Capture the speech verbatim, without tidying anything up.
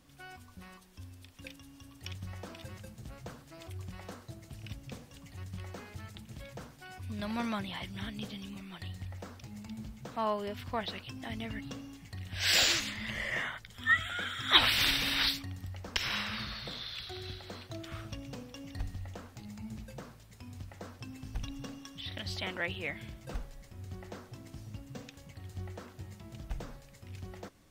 No more money. I do not need any more money. Oh, of course I can. I never. Just gonna stand right here.